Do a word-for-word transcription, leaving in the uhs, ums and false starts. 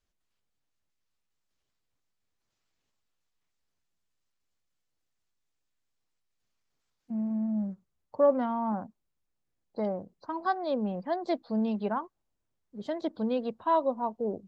음, 그러면 이제 상사님이 현지 분위기랑 현지 분위기 파악을 하고